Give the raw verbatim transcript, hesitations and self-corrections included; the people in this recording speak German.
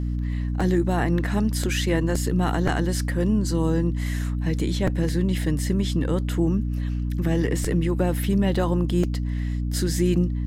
alle über einen Kamm zu scheren, dass immer alle alles können sollen, halte ich ja persönlich für einen ziemlichen Irrtum, weil es im Yoga viel mehr darum geht, zu sehen,